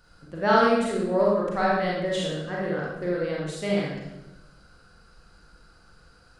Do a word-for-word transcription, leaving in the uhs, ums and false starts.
The value to the world of private ambition I do not clearly understand.